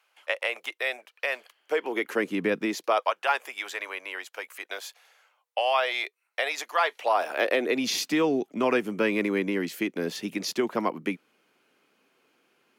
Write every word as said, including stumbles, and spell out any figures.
and and and people get cranky about this, but I don't think he was anywhere near his peak fitness. I and he's a great player, and and he's still not even being anywhere near his fitness. He can still come up with big.